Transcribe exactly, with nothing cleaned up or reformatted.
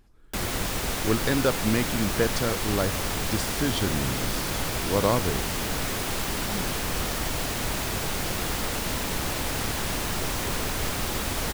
will end up making better life decisions. What are they?